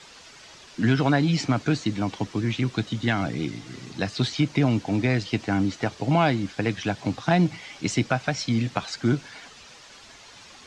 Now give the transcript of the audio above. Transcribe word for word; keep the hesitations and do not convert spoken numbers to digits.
Le journalisme, un peu, c'est de l'anthropologie au quotidien. Et la société hongkongaise, qui était un mystère pour moi, il fallait que je la comprenne. Et c'est pas facile parce que